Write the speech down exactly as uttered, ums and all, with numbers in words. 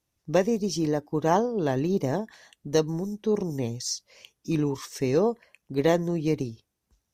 Va dirigir la coral La Lira de Montornès i l'Orfeó Granollerí.